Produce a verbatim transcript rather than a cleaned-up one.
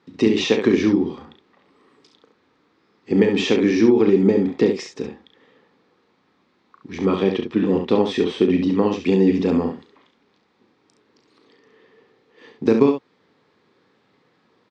C'était chaque jour, et même chaque jour les mêmes textes, où je m'arrête plus longtemps sur ceux du dimanche, bien évidemment. D'abord,